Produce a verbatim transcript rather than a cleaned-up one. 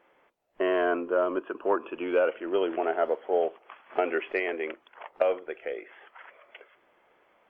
And um, it's important to do that if you really want to have a full understanding of the case.